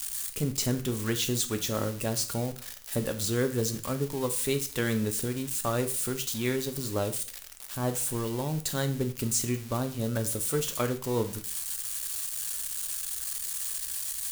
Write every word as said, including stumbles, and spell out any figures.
contempt of riches which our Gascon had observed as an article of faith during the thirty-five first years of his life, had for a long time been considered by him as the first article of the